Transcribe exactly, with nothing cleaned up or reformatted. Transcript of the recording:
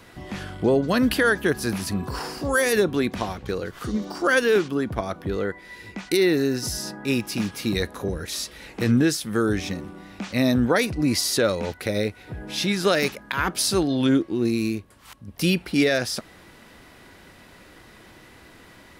Well, one character that's incredibly popular, incredibly popular, is A T T, of course, in this version. And rightly so, okay? She's like absolutely D P S